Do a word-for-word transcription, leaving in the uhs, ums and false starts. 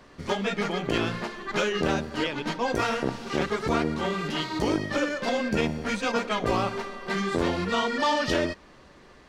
Bon mais buvons bien de la bière et du bon vin. Chaque fois qu'on y goûte, on est plus heureux qu'un roi. Plus on en mangeait,